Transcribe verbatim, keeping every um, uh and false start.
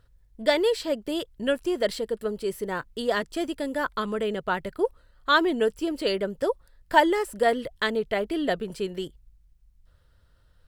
గణేష్ హెగ్డే నృత్య దర్శకత్వం చేసిన ఈ అత్యధికంగా అమ్ముడైన పాటకు ఆమె నృత్యం చేయడంతో ఖల్లాస్ గర్ల్ అనే టైటిల్ లభించింది.